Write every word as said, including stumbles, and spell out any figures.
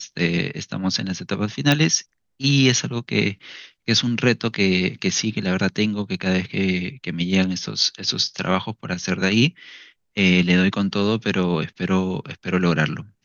eh, estamos en las etapas finales y es algo que, que es un reto que, que sí, que la verdad tengo, que cada vez que, que me llegan esos, esos trabajos por hacer de ahí, eh, le doy con todo, pero espero, espero lograrlo.